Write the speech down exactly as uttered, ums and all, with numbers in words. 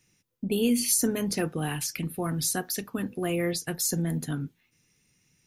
These cementoblasts can form subsequent layers of cementum.